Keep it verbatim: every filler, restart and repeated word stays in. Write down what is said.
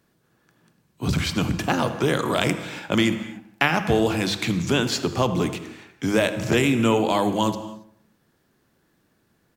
Well, there's no doubt there, right? I mean, Apple has convinced the public that they know our wants